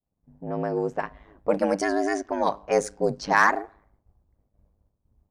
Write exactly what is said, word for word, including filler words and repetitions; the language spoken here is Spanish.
no me gusta. Porque muchas veces como escuchar